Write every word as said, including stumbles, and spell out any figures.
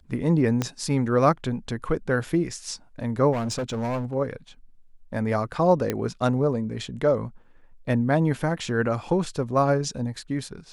The Indians seemed reluctant to quit their feasts and go on such a long voyage, and the alcalde was unwilling they should go, and manufactured a host of lies and excuses.